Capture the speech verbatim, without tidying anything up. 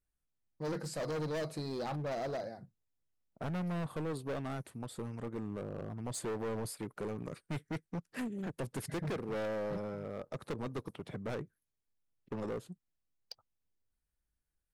بقول لك السعودية دلوقتي عاملة قلق يعني. انا ما خلاص بقى، انا قاعد في مصر، انا راجل، انا مصري وابويا مصري والكلام ده. طب تفتكر آه، اكتر مادة كنت بتحبها ايه في المدرسة؟